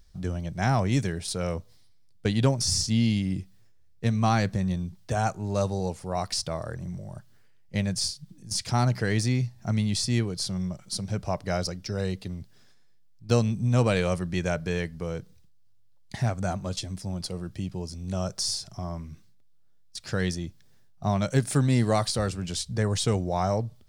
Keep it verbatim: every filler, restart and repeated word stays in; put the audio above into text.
doing it now either. So, but you don't see, in my opinion, that level of rock star anymore. And it's it's kind of crazy. I mean, you see it with some some hip hop guys like Drake, and they'll nobody will ever be that big, but have that much influence over people is nuts. Um, it's crazy. I don't know. It, for me, rock stars were just, they were so wild.